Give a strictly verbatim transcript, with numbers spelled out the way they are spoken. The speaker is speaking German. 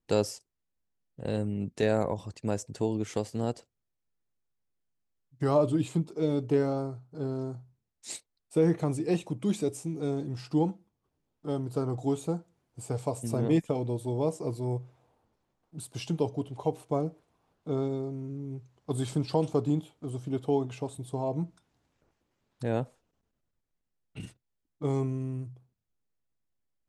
dass ähm, der auch die meisten Tore geschossen hat. Ja, also ich finde, äh, der äh, Serhel kann sich echt gut durchsetzen äh, im Sturm äh, mit seiner Größe. Ist ja fast zwei Ja. Meter oder sowas. Also ist bestimmt auch gut im Kopfball. Ähm, also ich finde schon verdient, so viele Tore geschossen zu haben. Ja. Ähm,